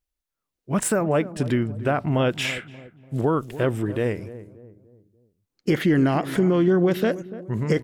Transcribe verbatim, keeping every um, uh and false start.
What's that like to do that much work every day? If you're not familiar with it, mm-hmm. it